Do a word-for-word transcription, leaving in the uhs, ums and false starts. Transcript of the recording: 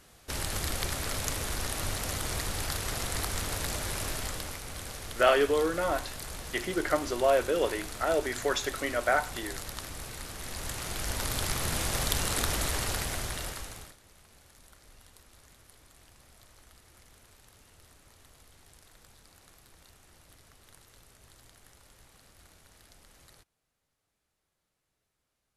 Valuable or not, if he becomes a liability, I will be forced to clean up after you.